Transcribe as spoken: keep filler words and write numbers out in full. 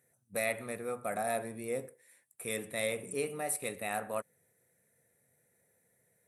Bat मेरे पे पड़ा है अभी भी एक। खेलते हैं, एक एक मैच खेलते हैं यार, बहुत।